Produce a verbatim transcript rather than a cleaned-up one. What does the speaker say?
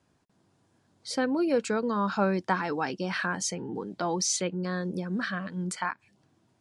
細妹約左我去大圍嘅下城門道食晏飲下午茶